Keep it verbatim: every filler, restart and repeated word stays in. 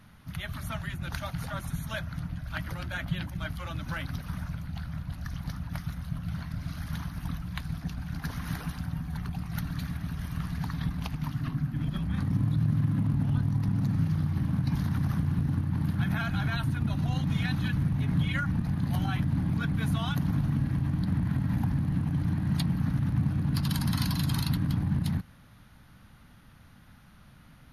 If for some reason the truck starts to slip, I can run back in and put my foot on the brake.